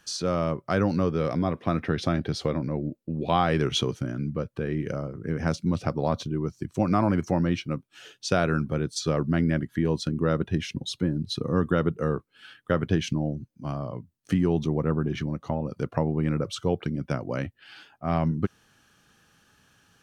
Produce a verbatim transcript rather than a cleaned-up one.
Uh, I don't know the, I'm not a planetary scientist, so I don't know why they're so thin, but they, uh, it has, must have a lot to do with the form, not only the formation of Saturn, but its uh, magnetic fields and gravitational spins or gravi- or gravitational uh, fields or whatever it is you want to call it. That probably ended up sculpting it that way. Um, but